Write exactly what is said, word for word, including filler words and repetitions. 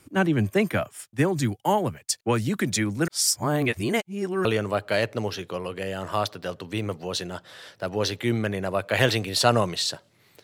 not even think of. They'll do all of it, while you can do little slang at the Paljon vaikka etnomusikologeja on haastateltu viime vuosina tai vuosikymmeninä vaikka Helsingin Sanomissa.